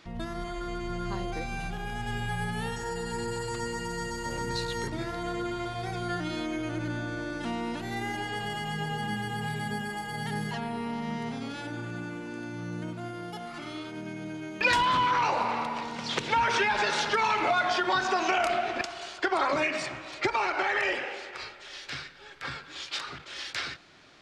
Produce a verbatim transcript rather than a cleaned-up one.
Hi, Brittany. Oh, Missus Brittany. No, she has a strong heart. She wants to live. Come on, Liz. Come on, baby.